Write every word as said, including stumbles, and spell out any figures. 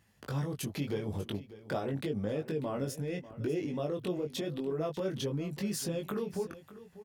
ગારો ચૂકી ગયું હતું કારણ કે મેં તે માણસને બે ઇમારતો વચ્ચે દોરડા પર જમીનથી સેંકડો ફૂટ